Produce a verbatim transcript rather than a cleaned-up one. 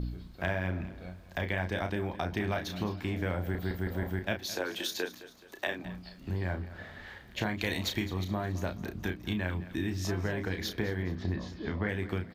Um, again, I do, I do, I do like to plug Evo every, every, every, every episode, just to, um, you know, try and get it into people's minds that, that, that, you know, this is a really good experience and it's a really good